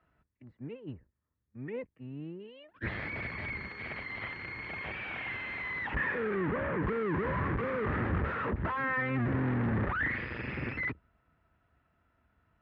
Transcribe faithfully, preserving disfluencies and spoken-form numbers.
It's me, Mickey. Bye.